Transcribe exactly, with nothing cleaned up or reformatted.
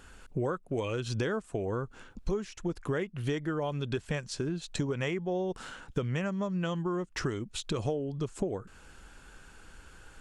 Work was, therefore, pushed with great vigor on the defenses to enable the minimum number of troops to hold the fort.